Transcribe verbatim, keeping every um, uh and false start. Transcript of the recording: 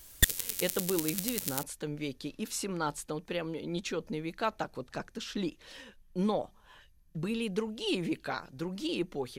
Это было и в девятнадцатом веке, и в семнадцатом. Вот прям нечетные века так вот как-то шли. Но были и другие века, другие эпохи.